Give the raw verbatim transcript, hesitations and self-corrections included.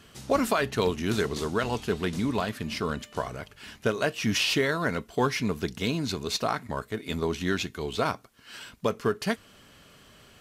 What if I told you there was a relatively new life insurance product that lets you share in a portion of the gains of the stock market in those years it goes up, but protect